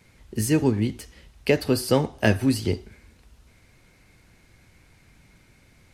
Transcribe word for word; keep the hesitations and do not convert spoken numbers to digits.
zéro huit, quatre cents à Vouziers